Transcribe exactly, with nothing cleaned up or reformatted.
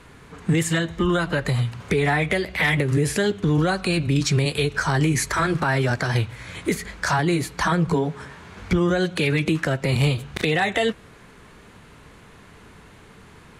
Visceral pleura कहते हैं। Parietal and visceral pleura के बीच में एक खाली स्थान पाया जाता है। इस खाली स्थान को प्लूरल कैविटी कहते हैं। पेराइटल